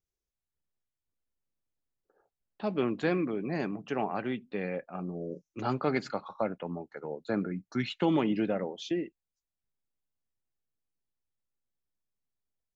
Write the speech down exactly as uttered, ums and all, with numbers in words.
多分全部ね、もちろん歩いて、あの、何ヶ月かかかると思うけど、全部行く人もいるだろうし、